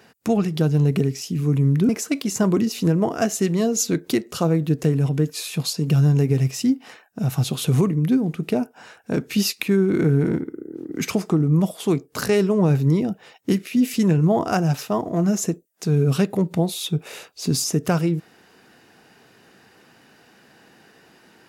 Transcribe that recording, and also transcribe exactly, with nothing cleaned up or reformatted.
pour Les Gardiens de la Galaxie volume deux, un extrait qui symbolise finalement assez bien ce qu'est le travail de Tyler Bates sur ces Gardiens de la Galaxie, enfin sur ce volume deux en tout cas, euh, puisque euh, je trouve que le morceau est très long à venir, et puis finalement à la fin on a cette euh, récompense, ce, cette arrivée